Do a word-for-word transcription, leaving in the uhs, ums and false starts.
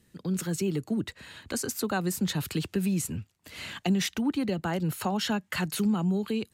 unserer Seele gut. Das ist sogar wissenschaftlich bewiesen. Eine Studie der beiden Forscher Kazuma Mori